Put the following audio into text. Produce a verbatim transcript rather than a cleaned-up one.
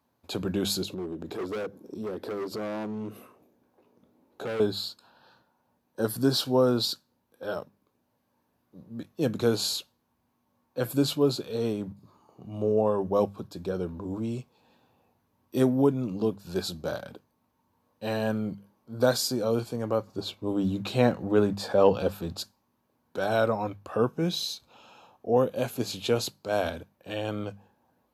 to produce this movie, because that, yeah, because, um, because if this was, uh, yeah, because if this was a more well put together movie, it wouldn't look this bad. And that's the other thing about this movie. You can't really tell if it's bad on purpose or if it's just bad. And